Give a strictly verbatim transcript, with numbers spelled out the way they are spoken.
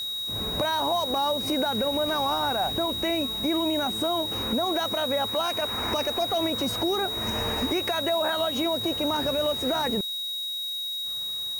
para roubar o cidadão manauara. Não tem iluminação, não dá para ver a placa, placa totalmente escura. E cadê o reloginho aqui que marca a velocidade?